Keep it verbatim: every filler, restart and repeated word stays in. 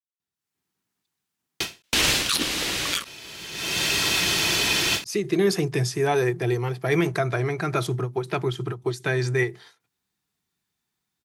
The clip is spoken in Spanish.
Sí, tienen esa intensidad de, de alemanes. A mí me encanta, a mí me encanta su propuesta, porque su propuesta es de